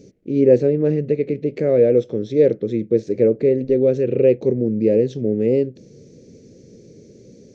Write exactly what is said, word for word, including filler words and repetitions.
Y era esa misma gente que criticaba ya los conciertos y pues creo que él llegó a ser récord mundial en su momento.